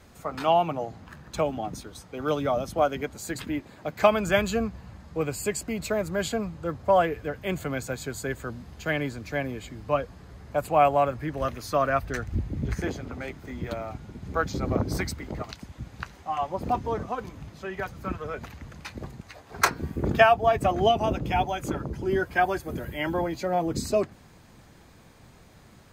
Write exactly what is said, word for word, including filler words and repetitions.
phenomenal tow monsters. They really are. That's why they get the six-speed. A Cummins engine with a six-speed transmission, they're probably, they're infamous, I should say, for trannies and tranny issues. But that's why a lot of the people have the sought-after decision to make the uh, purchase of a six-speed Cummins. Uh, let's pop the hood and show you guys what's under the hood. Cab lights. I love how the cab lights are clear cab lights, but they're amber when you turn on. It looks so